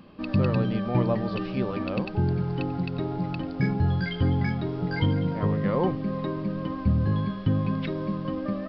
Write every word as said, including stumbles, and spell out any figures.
Clearly need more levels of healing, though. There we go.